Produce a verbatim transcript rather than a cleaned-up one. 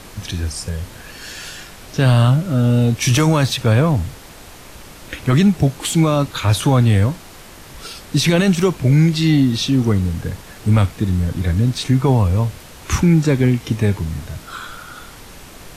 들으셨어요. 자, 어, 주정화 씨가요. 여긴 복숭아 가수원이에요. 이 시간엔 주로 봉지 씌우고 있는데 음악 들으며 일하면 즐거워요. 풍작을 기대해 봅니다.